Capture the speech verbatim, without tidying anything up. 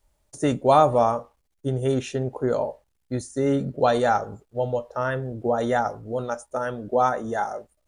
say guava in Haitian Creole. You say guayave. One more time, guayave. One last time, guayave.